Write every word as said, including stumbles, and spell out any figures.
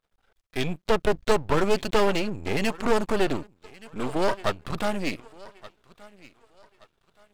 ఇంత పెద్ద బరువెత్తుతావని నేనెప్పుడు అనుకోలేదు. నువ్వో అద్భుతానివి.